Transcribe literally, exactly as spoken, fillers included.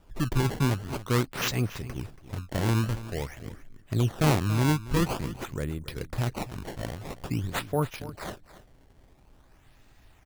two persons of great sanctity were bound before him, and he found many persons ready to attach themselves to his fortunes.